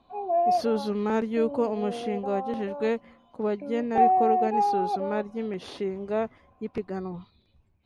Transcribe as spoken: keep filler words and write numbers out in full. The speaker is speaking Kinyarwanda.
isuzuma ry'uko umushinga wagejejwe ku bagenerwabikorwa n'isuzuma ry'imishinga y'ipiganwa